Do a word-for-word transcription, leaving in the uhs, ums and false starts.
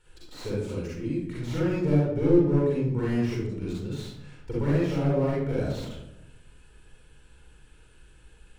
said Fudgeby. Concerning that bill-broking branch of the business, the branch I like best.